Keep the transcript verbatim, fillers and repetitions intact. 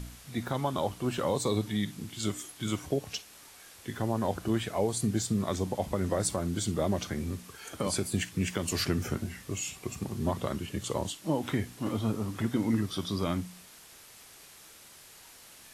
die kann man auch durchaus, also die diese diese Frucht, die kann man auch durchaus ein bisschen, also auch bei den Weißweinen ein bisschen wärmer trinken. Ja. Das ist jetzt nicht nicht ganz so schlimm, finde ich. Das, das macht eigentlich nichts aus. Oh, okay. Also Glück im Unglück sozusagen.